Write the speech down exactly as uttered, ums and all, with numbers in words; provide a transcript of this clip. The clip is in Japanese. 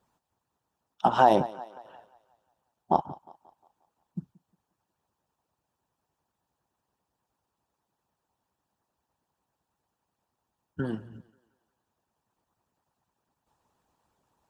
あ、はい。あ、うん。